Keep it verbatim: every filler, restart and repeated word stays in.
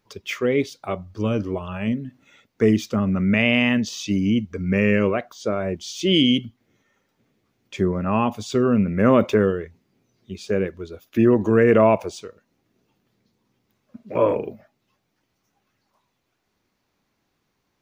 to trace a bloodline based on the man seed, the male Exide seed, to an officer in the military. He said it was a field grade officer. Whoa.